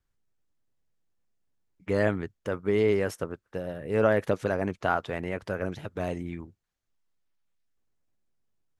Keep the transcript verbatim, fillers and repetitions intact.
جامد. طب ايه يا اسطى بت... ايه رايك طب في الاغاني بتاعته؟ يعني ايه اكتر اغاني بتحبها ليه و...